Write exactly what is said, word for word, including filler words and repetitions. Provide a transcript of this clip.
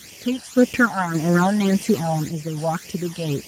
Kate slipped her arm around Nancy Ellen as they walked to the gate.